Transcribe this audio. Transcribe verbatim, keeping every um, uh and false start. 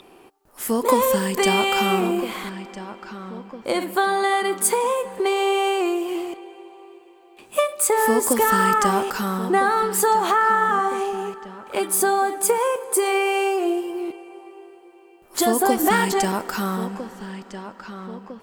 Vocalfy dot com. If I let it take me into Vocalfy dot com. Now I'm so high, it's so addicting. Just Vocalfy dot com. Like magic.